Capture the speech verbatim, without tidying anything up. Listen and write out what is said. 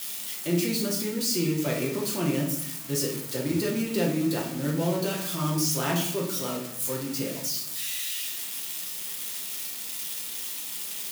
Entries must be received by April twentieth. Visit w w w dot nerdwallet dot com slash book club for details.